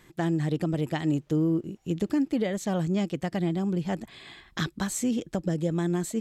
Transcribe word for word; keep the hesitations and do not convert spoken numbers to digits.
Dan hari kemerdekaan itu, itu kan tidak ada salahnya kita kadang-kadang melihat apa sih atau bagaimana sih